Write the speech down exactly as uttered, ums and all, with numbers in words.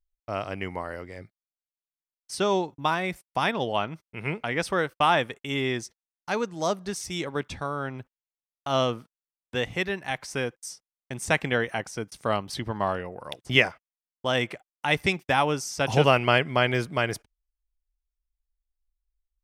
uh, a new Mario game. So my final one, mm-hmm. I guess we're at five, is I would love to see a return of the hidden exits and secondary exits from Super Mario World. Yeah. Like, I think that was such Hold a... Hold on, mine, mine is mine is